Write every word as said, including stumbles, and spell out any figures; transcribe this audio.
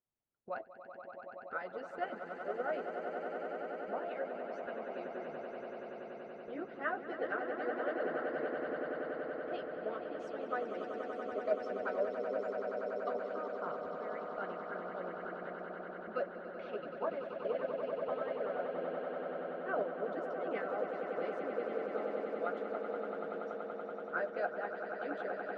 What? I just said you're right. Why are you suddenly agreeing with me? You have been out of your mind a lot lately. Hey, want me to swing by later and pick up some power tools? Oh, ha ha, very funny, funny, funny, funny. But, hey, what if later we find, um, hell, we'll just hang out, play some video games, watch a couple of movies. I've got Back to the Future.